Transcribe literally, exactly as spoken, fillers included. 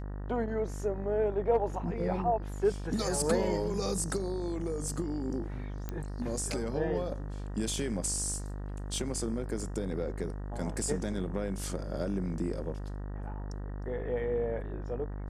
طيور السماء الإجابة صحيحة بست ثواني. ليتس جو ليتس جو ليتس جو. اصلي هو يا شيمس شيمس المركز الثاني بقى كده، كان كسب دانيال براين في اقل من دقيقة برضه. زالوك